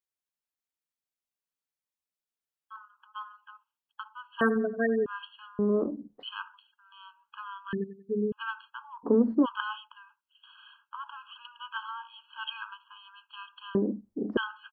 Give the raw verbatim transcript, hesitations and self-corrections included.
Okumuş mu?